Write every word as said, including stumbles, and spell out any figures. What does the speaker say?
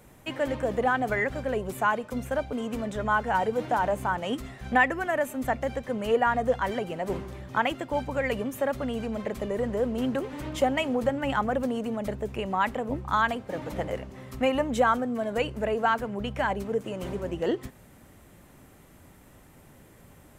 களுக்கு எதிரான வழக்குகளை விசாரிக்கும் சிறப்பு நீதிமன்றமாக அறிவித்த அரசாணை நடுவண் அரசின் சட்டத்துக்கு மேலானது அல்ல எனவும் அனைத்து கோப்புகளையும் சிறப்பு நீதிமன்றத்திலிருந்து மீண்டும் சென்னை முதன்மை அமர்வு நீதிமன்றத்துக்கே மாற்றவும் ஆணை பிறப்பித்தனர். மேலும் ஜாமீன் மனுவை விரைவாக முடிக்க அறிவுறுத்திய நீதிபதிகள்